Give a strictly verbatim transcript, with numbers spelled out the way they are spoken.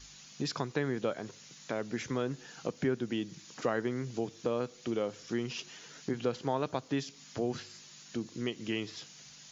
This content with the establishment appeared to be driving voters to the fringe, with the smaller parties poised to make gains.